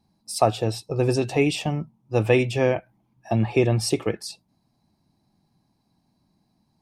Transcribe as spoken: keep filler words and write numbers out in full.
such as The Visitation, The Wager, and Hidden Secrets.